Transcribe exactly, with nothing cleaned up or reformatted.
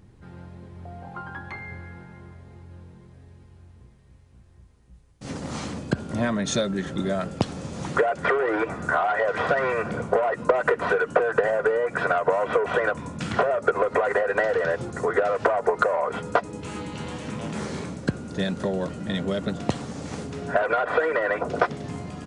How many subjects we got? Got three. I have seen white buckets that appeared to have eggs, and I've also seen a tub that looked like it had an net in it. We got a probable cause. ten four. Any weapons? Have not seen any.